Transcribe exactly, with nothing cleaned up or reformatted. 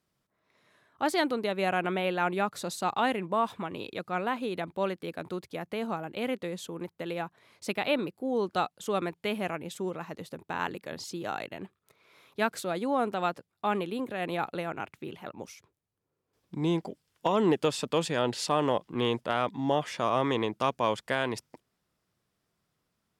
Asiantuntijavieraana meillä on jaksossa Airin Bahmani, joka on Lähi-idän politiikan tutkija T H L:n erityissuunnittelija, sekä Emmi Kulta, Suomen Teheranin suurlähetystön päällikön sijainen. Jaksoa juontavat Anni Lindgren ja Leonard Wilhelmus. Niin kuin Anni tuossa tosiaan sanoi, niin tämä Mahsa Aminin tapaus käynnisti...